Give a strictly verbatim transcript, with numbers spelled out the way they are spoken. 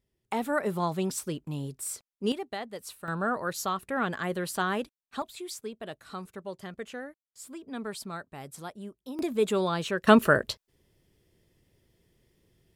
Ever-evolving sleep needs. Need a bed that's firmer or softer on either side? Helps you sleep at a comfortable temperature? Sleep Number smart beds let you individualize your comfort.